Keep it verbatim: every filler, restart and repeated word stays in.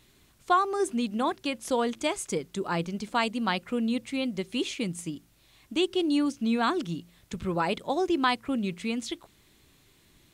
Farmers need not get soil tested to identify the micronutrient deficiency. They can use new algae to provide all the micronutrients required.